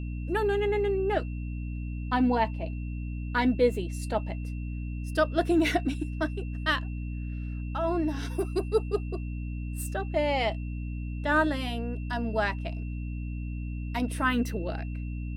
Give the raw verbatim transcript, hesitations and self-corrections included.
No, no, no, no, no, no. I'm working. I'm busy. Stop it. Stop looking at me like that. Oh, no. Stop it. Darling, I'm working. I'm trying to work.